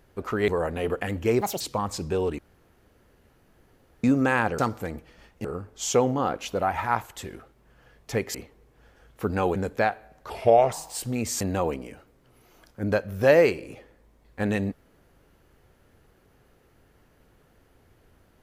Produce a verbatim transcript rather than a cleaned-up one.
created for our neighbor and gave us responsibility. You matter something so much that I have to take for knowing that that costs me in knowing you, and that they and in